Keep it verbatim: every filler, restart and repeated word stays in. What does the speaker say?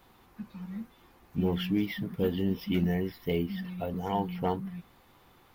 Most recent Presidents of the United States are Donald Trump,